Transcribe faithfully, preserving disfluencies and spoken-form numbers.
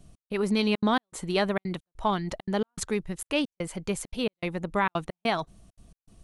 It was nearly a mile to the other end of the pond, and the last group of skaters had disappeared over the brow of the hill.